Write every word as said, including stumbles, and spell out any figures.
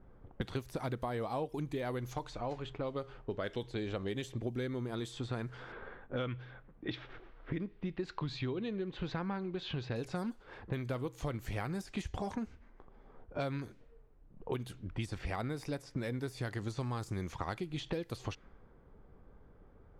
Betrifft Adebayo auch und De'Aaron Fox auch, ich glaube. Wobei dort sehe ich am wenigsten Probleme, um ehrlich zu sein. Ähm, ich finde die Diskussion in dem Zusammenhang ein bisschen seltsam, denn da wird von Fairness gesprochen. Ähm, und diese Fairness letzten Endes ja gewissermaßen in Frage gestellt. Das